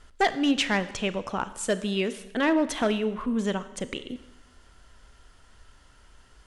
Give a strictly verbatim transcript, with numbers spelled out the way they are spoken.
"Let me try the tablecloth," said the youth, "and I will tell you whose it ought to be."